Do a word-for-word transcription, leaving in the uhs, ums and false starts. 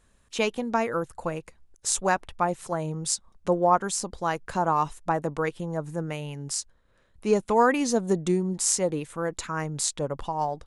Shaken by earthquake, swept by flames, the water supply cut off by the breaking of the mains, the authorities of the doomed city for a time stood appalled.